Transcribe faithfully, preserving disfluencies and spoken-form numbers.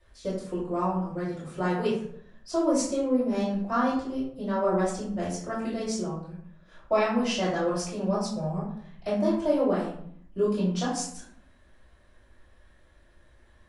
yet full grown and ready to fly with, so we still remain quietly in our resting place for a few days longer, where we shed our skin once more and then fly away, looking just